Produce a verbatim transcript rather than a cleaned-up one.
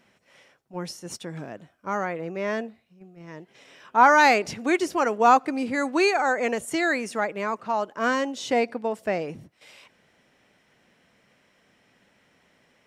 More sisterhood. All right, amen? Amen. All right, we just want to welcome you here. We are in a series right now called Unshakable Faith.